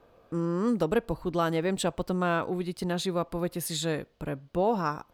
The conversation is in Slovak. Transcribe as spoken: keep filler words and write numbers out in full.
Mm, dobre pochudlá, neviem čo, a potom ma uvidíte naživo a poviete si, že pre Boha,